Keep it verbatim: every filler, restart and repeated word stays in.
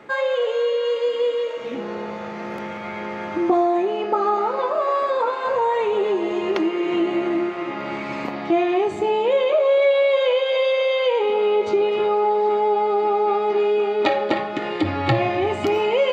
माई माई कैसे